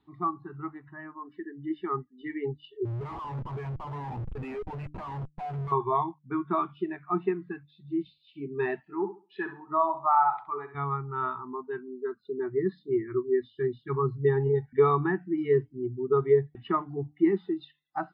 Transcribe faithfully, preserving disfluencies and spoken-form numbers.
Służące drogę krajową siedemdziesiąt dziewięć drogą powiatową, czyli ulicą Tarnową. Był to odcinek osiemset trzydzieści metrów. Przebudowa polegała na modernizacji nawierzchni, również częściowo zmianie geometrii jezdni, budowie ciągów pieszych